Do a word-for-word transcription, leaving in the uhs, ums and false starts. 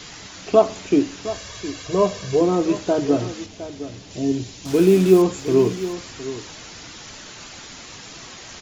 Clark Street, North Buona Vista Drive, and Balilios Road.